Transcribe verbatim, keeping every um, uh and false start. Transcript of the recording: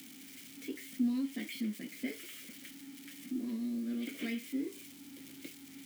take small sections like this, small little slices.